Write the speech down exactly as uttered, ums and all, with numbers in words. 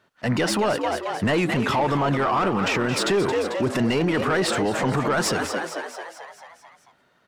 And guess what? Guess what? Now you can call them on your auto insurance too with the Name Your Price tool from Progressive.